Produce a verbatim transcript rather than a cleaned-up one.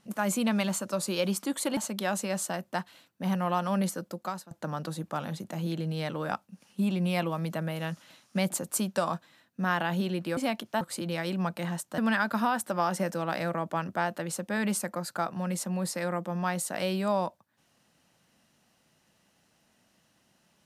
tai siinä mielessä tosi edistyksellisessäkin asiassa, että mehän ollaan onnistuttu kasvattamaan tosi paljon sitä hiilinielua, hiilinielua mitä meidän metsät sitoo, määrää hiilidioksidia ilmakehästä. Semmoinen aika haastava asia tuolla Euroopan päättävissä pöydissä, koska monissa muissa Euroopan maissa ei ole